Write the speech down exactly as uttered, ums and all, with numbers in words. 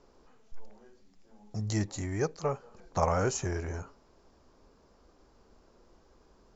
дети ветра вторая серия